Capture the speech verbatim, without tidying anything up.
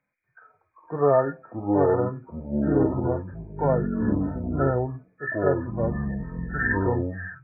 Gwraig chwarae'n diwrnod gwaith mewn eisteddfod disgownt.